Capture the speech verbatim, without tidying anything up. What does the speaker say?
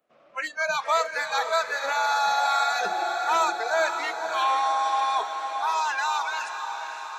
Primera parte en la Catedral. Atlético.